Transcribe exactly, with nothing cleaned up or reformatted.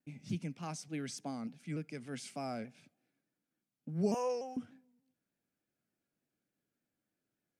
he can possibly respond. If you look at verse five, woe